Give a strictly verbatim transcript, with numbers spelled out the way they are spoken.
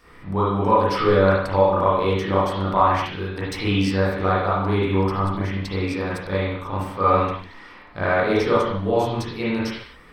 we've got the trailer talking about Atriox and the Banished, the, the teaser, if you like, that radio transmission teaser, it's been confirmed. Uh, Atriox wasn't in the